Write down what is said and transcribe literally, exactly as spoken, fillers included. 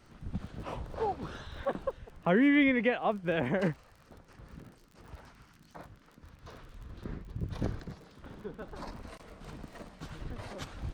How are you even gonna get up there?